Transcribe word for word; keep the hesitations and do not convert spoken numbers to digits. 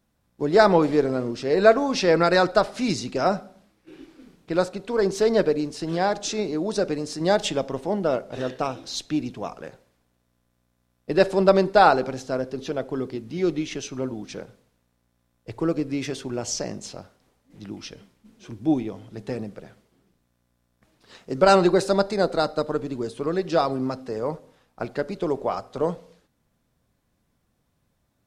Vogliamo vivere nella luce. E la luce è una realtà fisica che la scrittura insegna per insegnarci e usa per insegnarci la profonda realtà spirituale. Ed è fondamentale prestare attenzione a quello che Dio dice sulla luce e quello che dice sull'assenza di luce, sul buio, le tenebre. E il brano di questa mattina tratta proprio di questo. Lo leggiamo in Matteo, al capitolo quattro,